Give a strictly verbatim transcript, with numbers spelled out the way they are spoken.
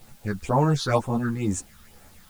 had thrown herself on her knees.